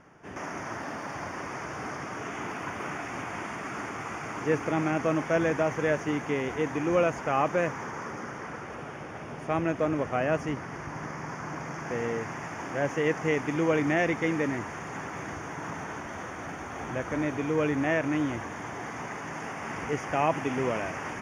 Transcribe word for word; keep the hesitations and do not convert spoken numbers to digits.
जिस तरह मैं तुहानू पहले दस रहा सी कि ये दिल्लू वाला स्टाप है, सामने तुहानू विखाया सी। ते वैसे इत्थे दिल्लू वाली नहर ही कहिंदे ने, लेकिन ये दिल्लू वाली नहर नहीं है, ये स्टाप दिल्लू वाला है।